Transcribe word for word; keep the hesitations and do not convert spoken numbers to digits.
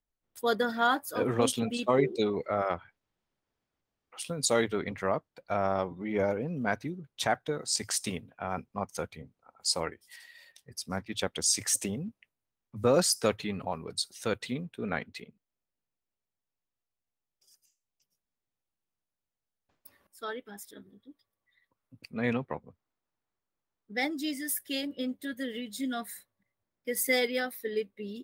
for the hearts of uh, Rosalind, sorry to uh, Rosalind, sorry to interrupt. Uh, we are in Matthew chapter sixteen, uh, not thirteen. Uh, sorry, it's Matthew chapter sixteen, verse thirteen onwards, thirteen to nineteen. Sorry, Pastor. No, no problem. When Jesus came into the region of Caesarea Philippi,